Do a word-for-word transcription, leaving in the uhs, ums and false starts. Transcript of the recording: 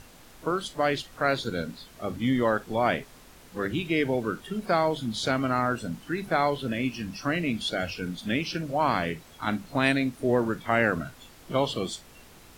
first vice president of New York Life, where he gave over two thousand seminars and three thousand agent training sessions nationwide on planning for retirement. He also